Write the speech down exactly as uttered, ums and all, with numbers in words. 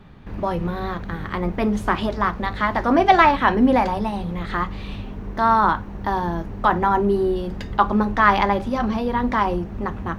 บ่อยมากอ่าอันนั้นเป็นสาเหตุหลักนะคะแต่ก็ไม่เป็นไรค่ะไม่มีอะไรร้ายแรงนะคะก็ก่อนนอนมีออกกำลังกายอะไรที่ทำให้ร่างกายหนัก